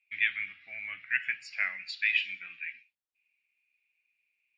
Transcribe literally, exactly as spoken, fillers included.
given the former Griffithstown station building.